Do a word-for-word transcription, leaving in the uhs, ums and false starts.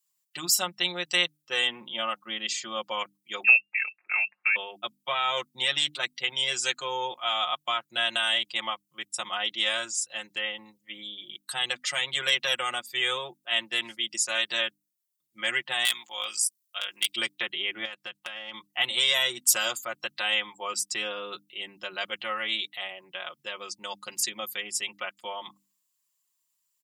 do something with it, then you're not really sure about your So about nearly like ten years ago, uh, a partner and I came up with some ideas, and then we kind of triangulated on a few, and then we decided maritime was a neglected area at that time, and A I itself at the time was still in the laboratory, and uh, there was no consumer-facing platform.